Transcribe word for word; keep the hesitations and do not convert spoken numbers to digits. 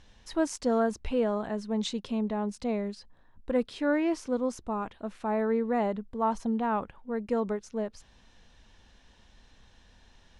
This was still as pale as when she came downstairs, but a curious little spot of fiery red blossomed out where Gilbert's lips